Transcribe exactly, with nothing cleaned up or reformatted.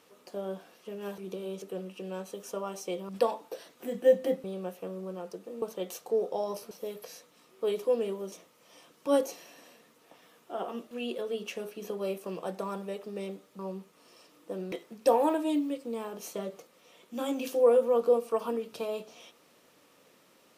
to gymnastics every day, going to gymnastics, so I stayed home. Don't, me and my family went out to outside school all for six. Well, he told me it was, but uh, I'm three elite trophies away from a Donovan, um, the Donovan McNabb set, ninety-four overall, going for one hundred K.